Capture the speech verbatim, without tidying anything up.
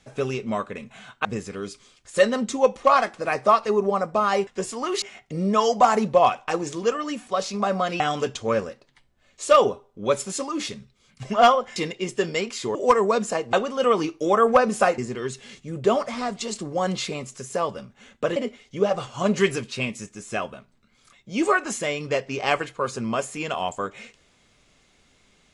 affiliate marketing. Visitors, send them to a product that I thought they would want to buy. The solution, nobody bought. I was literally flushing my money down the toilet. So, what's the solution? Well, the solution is to make sure order website. I would literally order website visitors. You don't have just one chance to sell them, but you have hundreds of chances to sell them. You've heard the saying that the average person must see an offer